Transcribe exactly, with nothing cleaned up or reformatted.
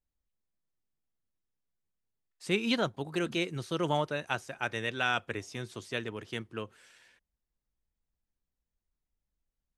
Sí, y yo tampoco creo que nosotros vamos a, te- a- a tener la presión social de, por ejemplo,